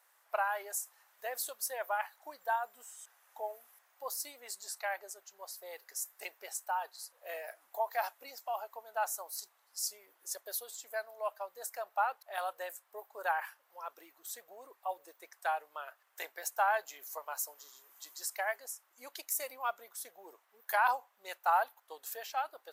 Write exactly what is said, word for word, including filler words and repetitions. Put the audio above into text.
praias, deve-se observar cuidados com possíveis descargas atmosféricas, tempestades. É, qual que é a principal recomendação? Se, se, se a pessoa estiver num local descampado, ela deve procurar um abrigo seguro ao detectar uma tempestade, formação de, de descargas. E o que, que seria um abrigo seguro? Um carro metálico, todo fechado, a